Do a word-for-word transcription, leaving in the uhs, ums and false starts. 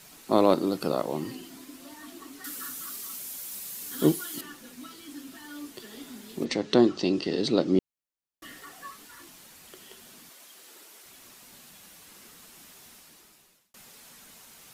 I like the look of that one. Oop. Which I don't think it is. Let me.